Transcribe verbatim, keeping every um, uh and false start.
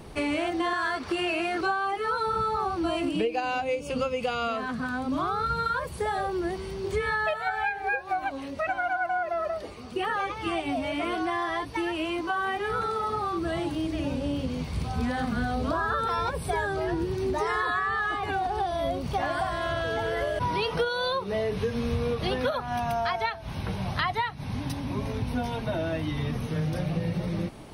के बारों महीने बिगाओ इसको बिगाओ मौसम क्या कहना के बारों महीने यहाँ मौसम रिंकू रिंकू आजा आजा